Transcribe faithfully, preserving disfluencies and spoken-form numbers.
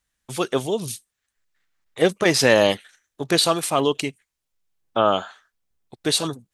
Eu vou, eu vou, eu, pois é, o pessoal me falou que, ah, o pessoal, me-